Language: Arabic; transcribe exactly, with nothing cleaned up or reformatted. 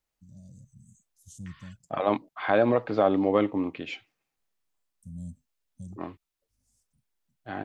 يعني في الشغل بتاعك؟ أنا حاليا مركز على الموبايل كوميونيكيشن. تمام. حلو. يعني